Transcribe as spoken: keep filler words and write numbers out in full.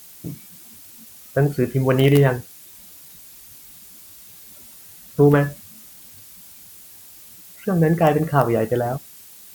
หนังสือพิมพ์วันนี้หรือยังรู้ไหมช่วงนั้นกลายเป็นข่าวใหญ่ไปแล้ว